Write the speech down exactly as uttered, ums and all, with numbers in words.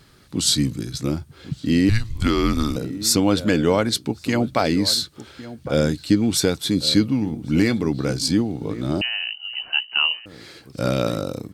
possíveis, né? E uh, são as melhores porque é um país uh, que, num certo sentido, lembra o Brasil, né? Uh,